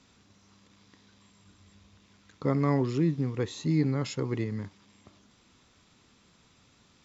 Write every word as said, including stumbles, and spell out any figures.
канал жизнь в россии наше время